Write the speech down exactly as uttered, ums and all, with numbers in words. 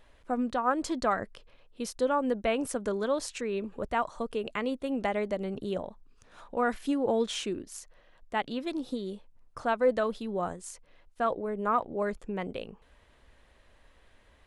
From dawn to dark, he stood on the banks of the little stream without hooking anything better than an eel, or a few old shoes, that even he, clever though he was, felt were not worth mending.